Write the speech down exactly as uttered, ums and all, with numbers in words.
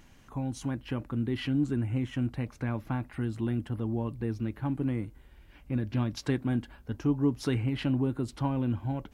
Called sweatshop conditions in Haitian textile factories linked to the Walt Disney Company. In a joint statement, the two groups say Haitian workers toil in hot,